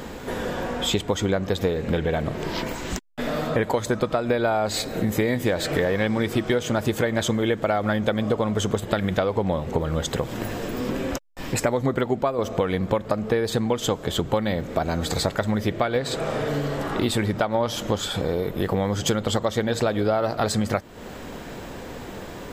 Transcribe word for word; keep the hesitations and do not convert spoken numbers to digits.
si es posible antes de, del verano. El coste total de las incidencias que hay en el municipio es una cifra inasumible para un ayuntamiento con un presupuesto tan limitado como, como el nuestro. Estamos muy preocupados por el importante desembolso que supone para nuestras arcas municipales y solicitamos, pues, eh, y como hemos hecho en otras ocasiones, la ayuda a las administraciones.